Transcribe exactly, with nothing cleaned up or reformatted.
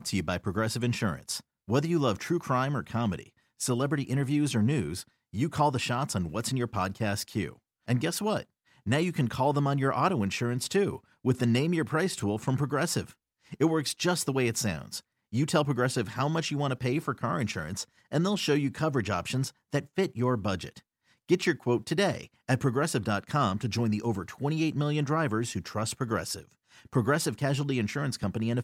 To you by Progressive Insurance. Whether you love true crime or comedy, celebrity interviews or news, you call the shots on what's in your podcast queue. And guess what? Now you can call them on your auto insurance too with the Name Your Price tool from Progressive. It works just the way it sounds. You tell Progressive how much you want to pay for car insurance, and they'll show you coverage options that fit your budget. Get your quote today at Progressive dot com to join the over twenty-eight million drivers who trust Progressive. Progressive Casualty Insurance Company and